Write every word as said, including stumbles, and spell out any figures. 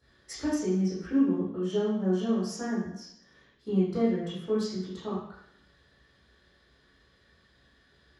Expressing his approval of Jean Valjean's silence, he endeavored to force him to talk.